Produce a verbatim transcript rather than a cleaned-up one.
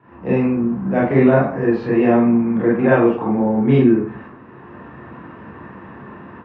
En daquela eh, serían retirados como mil